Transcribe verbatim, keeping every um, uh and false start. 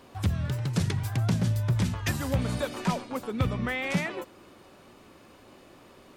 If your woman steps out with another man,